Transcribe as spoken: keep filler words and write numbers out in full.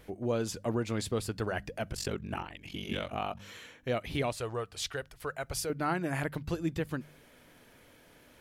was originally supposed to direct episode nine. He yeah. uh, you know, he also wrote the script for episode nine, and it had a completely different